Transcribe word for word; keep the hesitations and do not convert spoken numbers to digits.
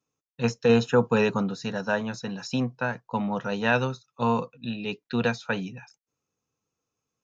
Este hecho puede conducir a daños en la cinta, como rayados o lecturas fallidas.